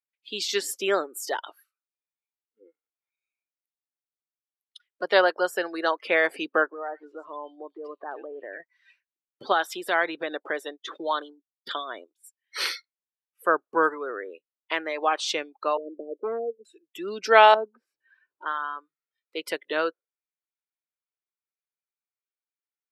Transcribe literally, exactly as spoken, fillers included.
he's just stealing stuff. But they're like, listen, we don't care if he burglarizes the home. We'll deal with that later. Plus, he's already been to prison twenty times for burglary. And they watched him go and buy drugs, do drugs. Um, they took notes.